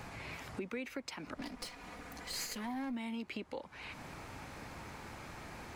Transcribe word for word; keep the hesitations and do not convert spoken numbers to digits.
We breed for temperament. So many people